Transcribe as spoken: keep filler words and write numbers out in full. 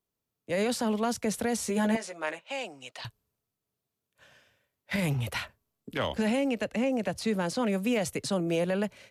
Ja jos sä haluat laskea stressiä, ihan ensimmäinen, hengitä. Hengitä. Joo. Kun sä hengität, hengität syvään, se on jo viesti, se on mielelle,